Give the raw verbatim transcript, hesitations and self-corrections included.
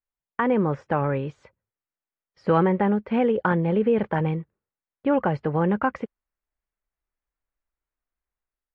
Animal Stories. Suomentanut Heli Anneli Virtanen. Julkaistu vuonna kaksi